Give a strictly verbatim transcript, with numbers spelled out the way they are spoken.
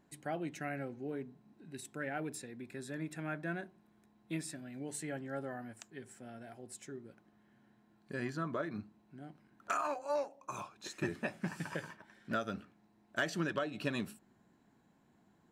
He's probably trying to avoid the spray, I would say, because anytime I've done it, instantly, and we'll see on your other arm if, if uh, that holds true. But yeah, he's not biting. No. Oh, oh, oh, just kidding. Nothing. Actually, when they bite, you can't even...